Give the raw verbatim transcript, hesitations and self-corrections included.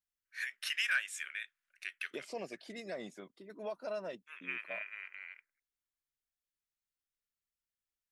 キリないですよね、結局。いや、そうなんですよ。キリないんですよ。結局わからないっていうか。うんうんうんうん、